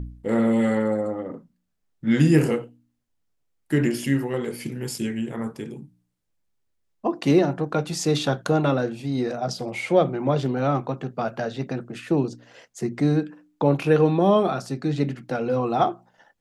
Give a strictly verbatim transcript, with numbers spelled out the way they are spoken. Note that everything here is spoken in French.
euh, lire que de suivre les films et séries à la télé. Ok, en tout cas, tu sais, chacun dans la vie a son choix, mais moi, j'aimerais encore te partager quelque chose. C'est que, contrairement à ce que j'ai dit tout à l'heure là,